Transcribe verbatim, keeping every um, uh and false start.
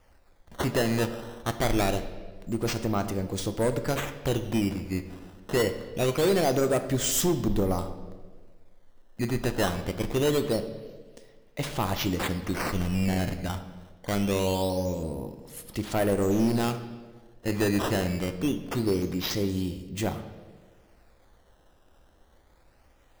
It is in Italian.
Ci tengo a parlare di questa tematica in questo podcast per dirvi che la cocaina è la droga più subdola di tutte quante, perché vedo che è facile sentirsi una merda quando ti fai l'eroina e via dicendo, tu ti vedi, sei già